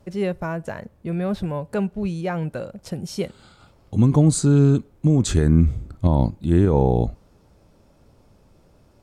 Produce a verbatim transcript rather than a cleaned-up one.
科技的发展有没有什么更不一样的呈现？我们公司目前、哦、也有